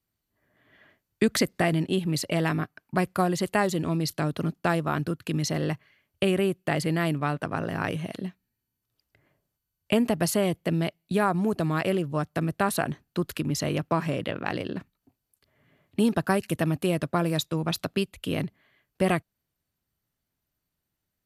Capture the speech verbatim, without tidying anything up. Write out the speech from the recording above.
Yksittäinen ihmiselämä, vaikka olisi täysin omistautunut taivaan tutkimiselle, ei riittäisi näin valtavalle aiheelle. Entäpä se, että me jaa muutamaa elinvuottamme tasan tutkimisen ja paheiden välillä? Niinpä kaikki tämä tieto paljastuu vasta pitkien, perä